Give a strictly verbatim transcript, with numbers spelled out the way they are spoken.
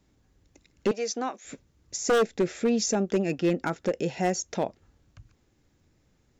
It is not f- safe to freeze something again after it has thawed.